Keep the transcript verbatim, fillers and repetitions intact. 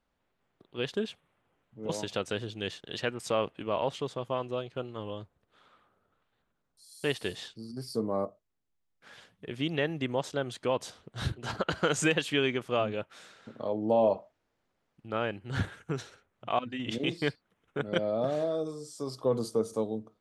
Richtig? Wusste ich Ja. tatsächlich nicht. Ich hätte zwar über Ausschlussverfahren sagen können, aber richtig. Siehst du mal. Wie nennen die Moslems Gott? Sehr schwierige Frage. Allah. Nein. Ali. Nicht? Ja, das ist das Gotteslästerung.